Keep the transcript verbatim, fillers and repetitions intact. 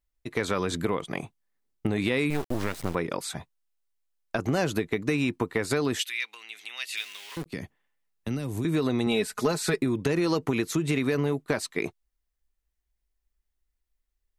и казалась грозной. Но я ее ужасно боялся. Однажды, когда ей показалось, что я был невнимателен на уроке, она вывела меня из класса и ударила по лицу деревянной указкой.